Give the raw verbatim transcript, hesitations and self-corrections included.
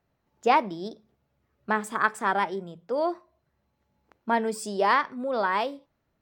Jadi masa aksara ini tuh manusia mulai